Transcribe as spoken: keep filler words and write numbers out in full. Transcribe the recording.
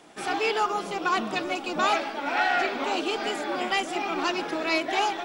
सभी लोगों से बात करने के बाद जिनके हित इस निर्णय से प्रभावित हो रहे थे